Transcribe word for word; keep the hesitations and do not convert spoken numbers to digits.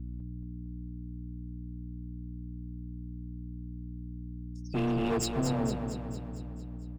Sí, es